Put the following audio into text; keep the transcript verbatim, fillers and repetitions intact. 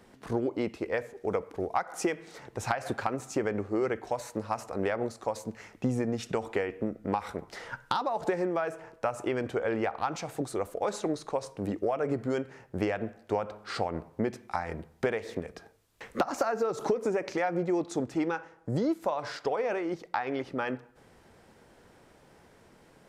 pro E T F oder pro Aktie. Das heißt, du kannst hier, wenn du höhere Kosten hast an Werbungskosten, diese nicht noch geltend machen. Aber auch der Hinweis, dass eventuell ja Anschaffungs- oder Veräußerungskosten wie Ordergebühren werden dort schon mit einberechnet. Das also als kurzes Erklärvideo zum Thema, wie versteuere ich eigentlich mein